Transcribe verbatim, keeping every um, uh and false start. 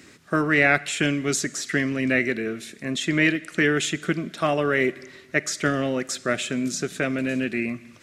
Her reaction was extremely negative, and she made it clear she couldn't tolerate external expressions of femininity.